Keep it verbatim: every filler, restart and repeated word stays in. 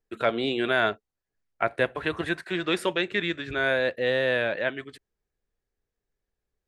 do caminho, né? Até porque eu acredito que os dois são bem queridos, né? É, é amigo de